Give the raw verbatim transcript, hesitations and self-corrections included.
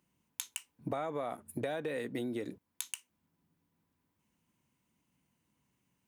Baba, Dada e ɓingel.